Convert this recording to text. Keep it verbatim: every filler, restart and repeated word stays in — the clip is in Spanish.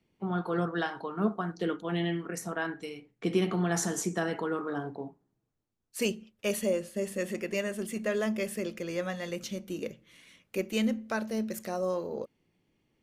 como el color blanco, ¿no? Cuando te lo ponen en un restaurante, que tiene como la salsita de color blanco. Sí, ese es, ese es el que tiene salsita blanca, es el que le llaman la leche de tigre, que tiene parte de pescado